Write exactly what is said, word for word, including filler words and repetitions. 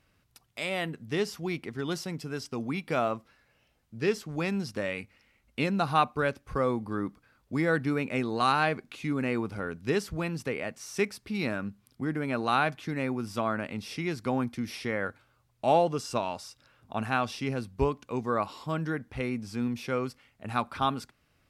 And this week, if you're listening to this the week of, this Wednesday, in the Hot Breath Pro group, we are doing a live Q and A with her. This Wednesday at six p.m., we're doing a live Q and A with Zarna, and she is going to share all the sauce on how she has booked over one hundred paid Zoom shows and how comics